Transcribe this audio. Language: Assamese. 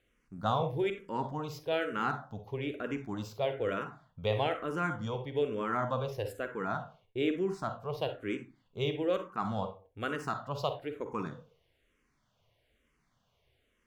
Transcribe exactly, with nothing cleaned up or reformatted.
গাঁও ভূঁইত অপৰিষ্কাৰ নাদ পুখুৰী আদি পৰিষ্কাৰ কৰা, বেমাৰ আজাৰ বিয়পিব নোৱাৰাৰ বাবে চেষ্টা কৰা, এইবোৰ ছাত্ৰ-ছাত্ৰীক এইবোৰত কামত মানে ছাত্ৰ-ছাত্ৰীসকলে